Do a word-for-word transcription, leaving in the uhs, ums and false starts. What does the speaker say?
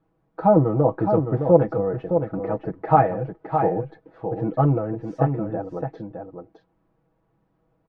Carlonock is of Brythonic origin, from Celtic Caer, fort, with an unknown second element.